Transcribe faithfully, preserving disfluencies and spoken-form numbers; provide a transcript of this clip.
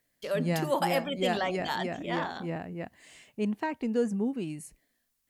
or Yeah, do yeah, everything yeah, like yeah, that. yeah, yeah, Yeah. yeah, yeah. In fact, in those movies,